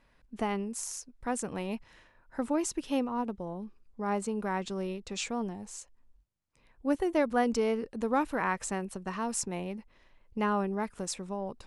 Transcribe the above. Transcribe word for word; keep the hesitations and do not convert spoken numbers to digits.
Thence, presently, her voice became audible, rising gradually to shrillness. With it there blended the rougher accents of the housemaid, now in reckless revolt.